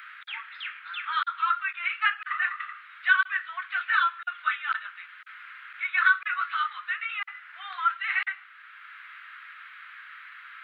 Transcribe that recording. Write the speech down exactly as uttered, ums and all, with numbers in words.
हाँ, आपको यही करना है, जहाँ पे जोर चलता है आप लोग वहीं आ जाते हैं, कि यहाँ पे वो साफ होते नहीं है, वो औरतें हैं।